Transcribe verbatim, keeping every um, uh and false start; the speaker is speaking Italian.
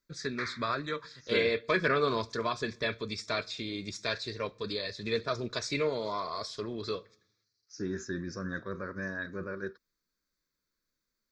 se non sbaglio, Sì. e poi però non ho trovato il tempo di starci, di starci troppo dietro, è diventato un casino assoluto. Sì, sì, bisogna guardarne, guardarle